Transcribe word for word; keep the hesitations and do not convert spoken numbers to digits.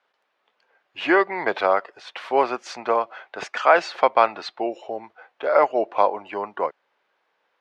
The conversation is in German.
Jürgen Mittag ist Vorsitzender des Kreisverbandes Bochum der Europa-Union Deutschland.